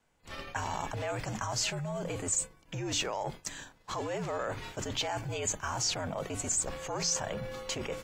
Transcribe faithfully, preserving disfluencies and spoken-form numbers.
uh, American astronaut, it is usual. However, for the Japanese astronaut, it is the first time to get